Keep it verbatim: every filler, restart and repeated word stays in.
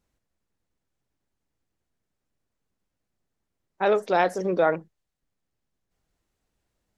Alles klar, herzlichen Dank.